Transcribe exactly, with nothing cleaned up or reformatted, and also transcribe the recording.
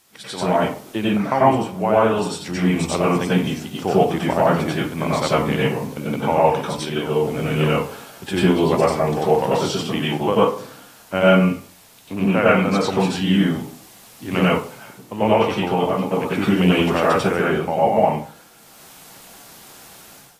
So like, in Harold's wildest dreams, I don't think he, he thought to do five and two in that seven game run, and then Harold conceded a goal, and then, you know, the two goals West Ham will talk about, it's just unbelievable. But, um, Ben, and let's come to you, you know, a lot of people, including me, which are articulated in part one,